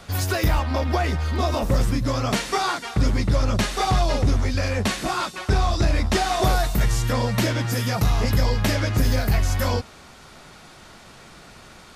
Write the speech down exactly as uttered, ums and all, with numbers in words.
Stay out my way, mother. First we gonna rock, then we gonna roll, then we let it pop, don't let it go. What? X gon' give it to ya, he gon' give it to ya, X gon'